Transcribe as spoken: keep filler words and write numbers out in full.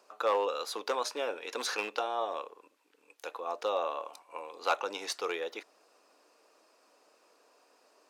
Jsou tam vlastně, je tam shrnutá taková ta základní historie těch